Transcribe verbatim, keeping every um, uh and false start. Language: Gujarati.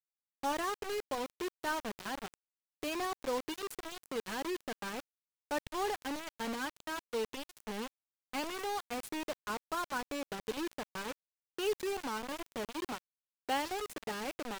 ખોરાકની પૌષ્ટિકતા વધારવા, તેના પ્રોટીન્સને સુધારી શકાય. કઠોળ અને અનાજના પ્રોટીન્સને એમિનો એસિડ આપવા માટે બદલી શકાય કે જે માનવ શરીરમાં બેલેન્સ ડાયટમાં